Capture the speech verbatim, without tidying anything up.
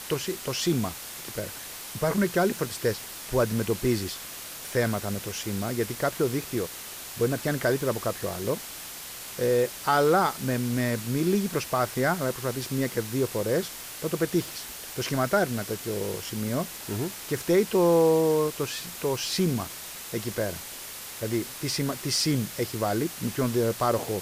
το, το σήμα εκεί πέρα. Υπάρχουν και άλλοι φορτιστές που αντιμετωπίζεις θέματα με το σήμα, γιατί κάποιο δίκτυο μπορεί να πιάνει καλύτερα από κάποιο άλλο, ε, αλλά με, με μη λίγη προσπάθεια, να προσπαθείς μία και δύο φορές, θα το πετύχεις. Το σχηματάρει ένα τέτοιο σημείο mm-hmm. και φταίει το, το, το σήμα εκεί πέρα. Δηλαδή τι, σήμα, τι SIM έχει βάλει, με ποιον πάροχο